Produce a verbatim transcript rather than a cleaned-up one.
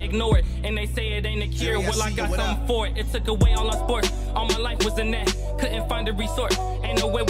ignore it, and they say it ain't a cure. Well, I got something for it. It took away all our sports. All my life was in that. Couldn't find a resort. Ain't no way.